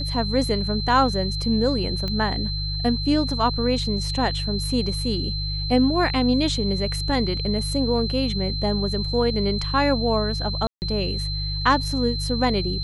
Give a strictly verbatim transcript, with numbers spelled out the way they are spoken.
have risen from thousands to millions of men, and fields of operations stretch from sea to sea, and more ammunition is expended in a single engagement than was employed in entire wars of other days. Absolute serenity